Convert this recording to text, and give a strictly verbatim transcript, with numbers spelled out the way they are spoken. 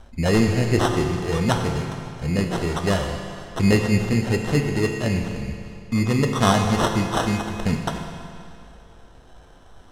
knowing her history or nothing, a note is well, to make him think her totally of anything, even the time his suit seems to print.